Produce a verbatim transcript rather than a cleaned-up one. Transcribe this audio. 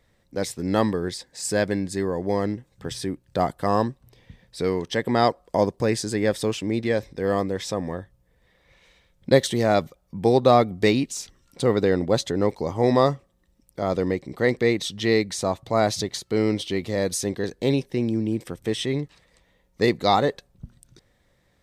That's the numbers seven oh one pursuit dot com. So check them out. All the places that you have social media, they're on there somewhere. Next we have Bulldog Baits. It's over there in western Oklahoma. Uh, they're making crankbaits, jigs, soft plastic, spoons, jig heads, sinkers, anything you need for fishing. They've got it.